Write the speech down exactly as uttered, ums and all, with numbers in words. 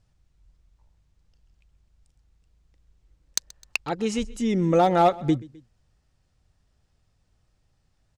Akisi cim langa bit